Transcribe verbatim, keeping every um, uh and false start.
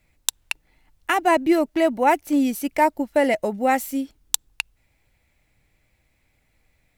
Ababio kple Boatin yi sikakuƒe le Obuasi.